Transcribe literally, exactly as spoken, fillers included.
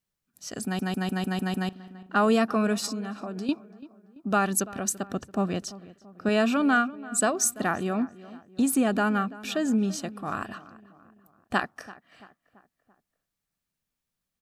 A o jaką roślinę chodzi? Bardzo prosta podpowiedź. Kojarzona z Australią i zjadana przez misie koala. Tak.